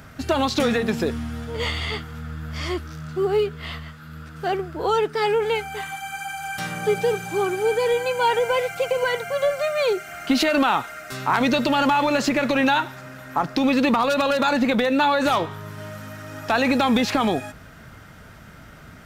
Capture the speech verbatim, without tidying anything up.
নষ্ট হয়ে যাইতেছে। তুই তোর বোর কারণে তুই তোর গর্ভধারিণী মার বাড়ি থেকে বাইরে করে দিবি? কিসের মা? আমি তো তোমার মা বলে স্বীকার করি না। আর তুমি যদি ভালোই ভালোই বাড়ি থেকে বের না হয়ে যাও তাহলে কিন্তু আমি বিষ খামো।